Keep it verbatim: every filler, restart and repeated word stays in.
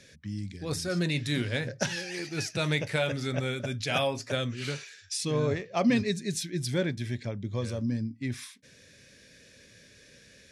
big. Well, so many do, eh? The stomach comes and the, the jowls come, you know. So yeah. I mean, it's it's it's very difficult because yeah. I mean, if